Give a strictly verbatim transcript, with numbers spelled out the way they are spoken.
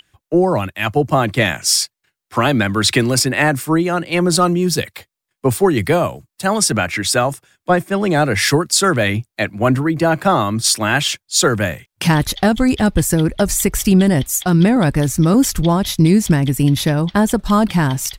or on Apple Podcasts. Prime members can listen ad-free on Amazon Music. Before you go, tell us about yourself by filling out a short survey at Wondery.com slash survey. Catch every episode of sixty minutes, America's most watched news magazine show, as a podcast.